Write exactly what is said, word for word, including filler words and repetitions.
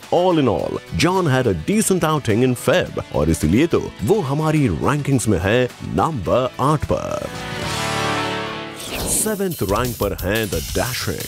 All in all, John had a decent outing in Feb और इसलिए तो वो हमारी रैंकिंग्स में है नंबर आठ पर। सेवेंथ रैंक पर हैं द डैशिंग